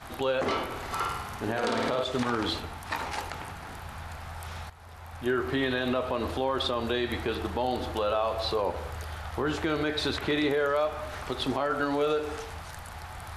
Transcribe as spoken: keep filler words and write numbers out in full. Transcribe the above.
split and have my customers European end up on the floor someday because the bone split out. So we're just going to mix this kitty hair up, put some hardener with it,